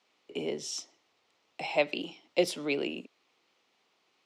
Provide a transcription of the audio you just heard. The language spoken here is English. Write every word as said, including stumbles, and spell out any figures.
is heavy. It's really